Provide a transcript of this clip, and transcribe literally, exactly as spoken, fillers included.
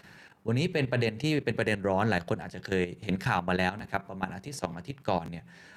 วันนี้เป็นประเด็นที่เป็นประเด็นร้อนหลายคนอาจจะเคยเห็นข่าวมาแล้วนะครับประมาณอาทิตย์สองอาทิตย์ก่อนเนี่ย